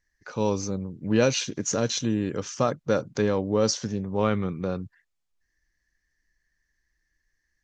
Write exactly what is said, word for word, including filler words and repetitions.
because and we actually it's actually a fact that they are worse for the environment than